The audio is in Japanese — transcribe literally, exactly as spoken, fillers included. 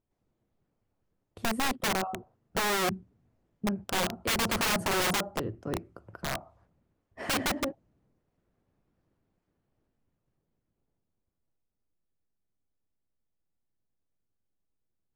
気づいたら、うん、なんか英語とフランスが混ざってるというか、